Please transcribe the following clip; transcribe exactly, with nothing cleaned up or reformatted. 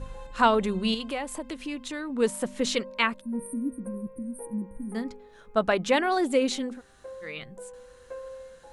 How do we guess at the future with sufficient accuracy to be in the present, but by generalization from experience?